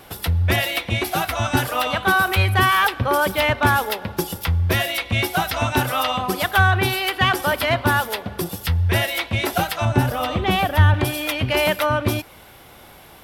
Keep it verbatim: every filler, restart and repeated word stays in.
Periquito con arroz. Yo comí sancocho de pavo. Periquito con arroz. Yo comí sancocho de pavo. Periquito con arroz. Y me ramí que comí.